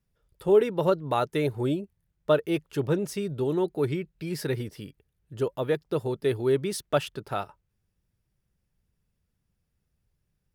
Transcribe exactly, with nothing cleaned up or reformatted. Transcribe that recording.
थोड़ी बहुत बातें हुईं, पर एक चुभन सी दोनों को ही टीस रही थी, जो अव्यक्त होते हुए भी स्पष्ट था.